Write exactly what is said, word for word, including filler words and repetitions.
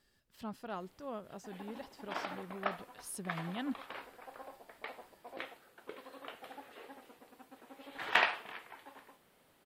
Framförallt då, alltså det är ju lätt för oss som blir vårdsvängen.